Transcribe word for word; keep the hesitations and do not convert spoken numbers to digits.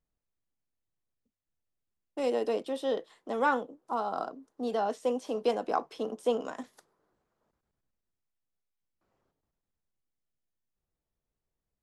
对对对，就是能让呃你的心情变得比较平静嘛。